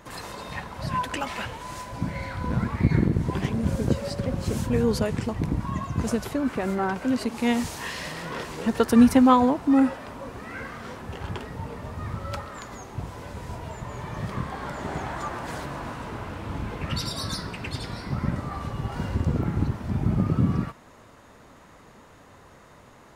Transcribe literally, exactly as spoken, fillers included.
Uitklappen. Ik moet een beetje stretchen, vleugels uitklappen. Ik was net een filmpje aan het maken, dus ik uh, heb dat er niet helemaal op, maar...